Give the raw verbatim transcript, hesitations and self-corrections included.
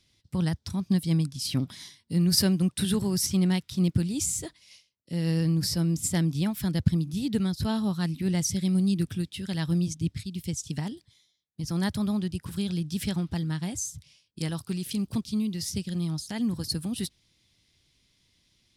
pour la trente-neuvième édition. Nous sommes donc toujours au cinéma Kinépolis. Euh, nous sommes samedi en fin d'après-midi. Demain soir aura lieu la cérémonie de clôture et la remise des prix du festival. Mais en attendant de découvrir les différents palmarès, et alors que les films continuent de s'égrener en salle, nous recevons juste